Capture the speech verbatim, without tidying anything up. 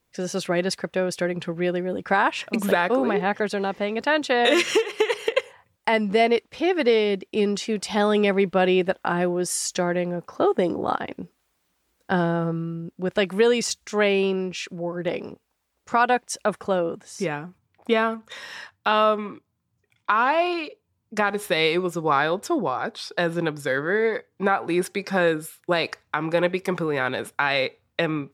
So this is right as crypto is starting to really, really crash. Exactly. Like, oh, my hackers are not paying attention. And then it pivoted into telling everybody that I was starting a clothing line um, with like really strange wording. Products of clothes. Yeah. Yeah. Um, I gotta say, it was wild to watch as an observer, not least because, like, I'm gonna be completely honest, I am